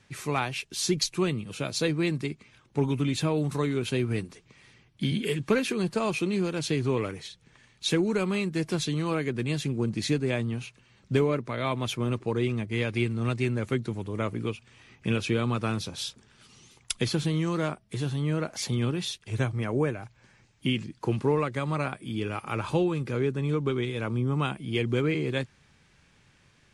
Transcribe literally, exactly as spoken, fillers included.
flash seiscientos veinte, o sea, seiscientos veinte, porque utilizaba un rollo de seiscientos veinte. Y el precio en Estados Unidos era seis dólares. Seguramente esta señora que tenía cincuenta y siete años debe haber pagado más o menos por ahí en aquella tienda, una tienda de efectos fotográficos en la ciudad de Matanzas. Esa señora, esa señora, señores, era mi abuela. Y compró la cámara y la, a la joven que había tenido el bebé era mi mamá y el bebé era